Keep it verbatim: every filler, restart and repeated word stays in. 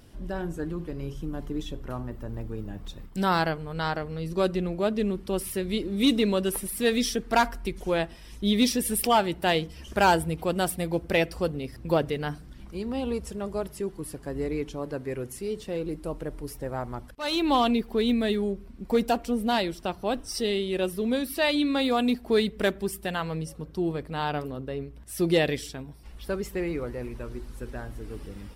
Dan zaljubljenih imate više prometa nego inače. Naravno, naravno. Iz godine u godinu to se vi, vidimo da se sve više praktikuje i više se slavi taj praznik kod nas nego prethodnih godina. Imaju li Crnogorci ukusa kad je riječ o odabiru cvijeća ili to prepuste vama? Pa ima onih koji imaju, koji tačno znaju šta hoće i razumeju se, a ima i onih koji prepuste nama, mi smo tu uvek naravno da im sugerišemo. Što biste vi voljeli dobiti za dan zaljubljenih?